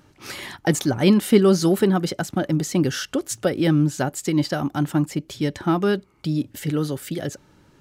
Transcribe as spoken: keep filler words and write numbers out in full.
Als Laienphilosophin habe ich erstmal ein bisschen gestutzt bei Ihrem Satz, den ich da am Anfang zitiert habe. Die Philosophie als